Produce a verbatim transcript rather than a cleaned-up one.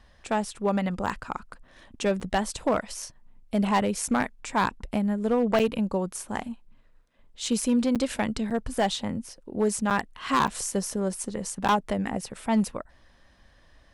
dressed woman in Black Hawk drove the best horse and had a smart trap and a little white and gold sleigh. She seemed indifferent to her possessions, was not half so solicitous about them as her friends were.